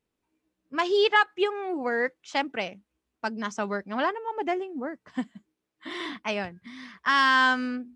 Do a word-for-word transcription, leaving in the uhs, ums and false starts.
mahirap yung work, syempre, pag nasa work na, wala namang madaling work. Ayun. Um,